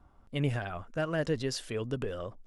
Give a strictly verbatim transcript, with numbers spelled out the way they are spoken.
Anyhow, that letter just filled the bill.